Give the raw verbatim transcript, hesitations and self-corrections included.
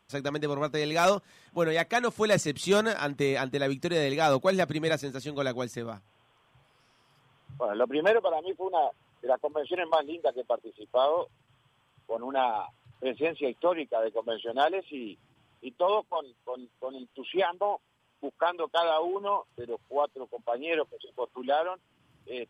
exactamente por parte de Delgado. Bueno, y acá no fue la excepción ante, ante la victoria de Delgado. ¿Cuál es la primera sensación con la cual se va? Bueno, lo primero para mí fue una de las convenciones más lindas que he participado, con una presencia histórica de convencionales y, y todos con, con, con entusiasmo, buscando cada uno de los cuatro compañeros que se postularon, eh,